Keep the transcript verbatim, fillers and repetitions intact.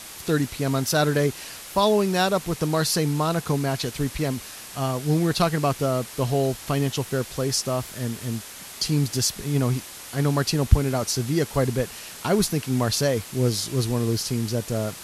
thirty p.m. on Saturday. Following that up with the Marseille-Monaco match at three p.m. Uh, when we were talking about the the whole financial fair play stuff and, and teams, dis- you know, he, I know Martino pointed out Sevilla quite a bit. I was thinking Marseille was, was one of those teams that uh,